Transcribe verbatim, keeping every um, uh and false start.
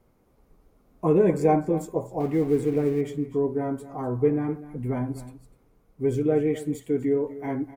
Other examples of audio visualization programs are Winamp Advanced, Visualization Studio, and